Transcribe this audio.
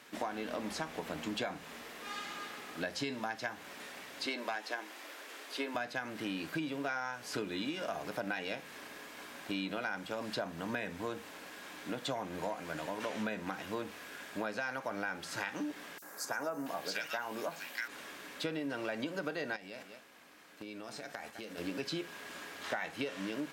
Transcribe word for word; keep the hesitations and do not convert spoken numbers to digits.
Quan đến âm sắc của phần trung trầm là trên ba trăm. Trên ba trăm. Trên ba trăm thì khi chúng ta xử lý ở cái phần này ấy thì nó làm cho âm trầm nó mềm hơn, nó tròn gọn và nó có độ mềm mại hơn. Ngoài ra nó còn làm sáng sáng âm ở cái giải cao nữa. Cho nên rằng là những cái vấn đề này ấy, thì nó sẽ cải thiện ở những cái chip, cải thiện những